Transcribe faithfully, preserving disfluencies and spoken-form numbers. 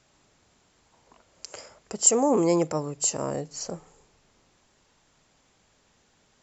почему у меня не получается